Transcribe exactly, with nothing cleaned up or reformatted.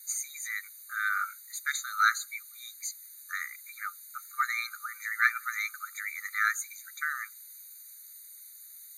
season, um, especially the last few weeks, uh, you know, before the ankle injury, right before the ankle injury, and then as he's returned.